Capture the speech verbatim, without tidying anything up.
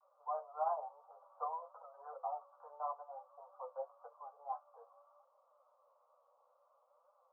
won Ryan his sole career Oscar nomination for Best Supporting Actor.